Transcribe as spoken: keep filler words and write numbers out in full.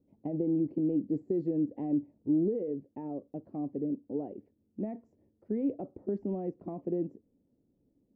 and then you can make decisions and live out a confident life. Next, create a personalized confidence